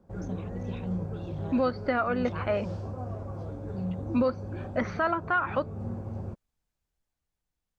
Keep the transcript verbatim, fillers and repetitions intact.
مثلا حاجة فيه حلو بيها، بص هقول مش لك حاجه. عارفة. مم. بص، السلطه حط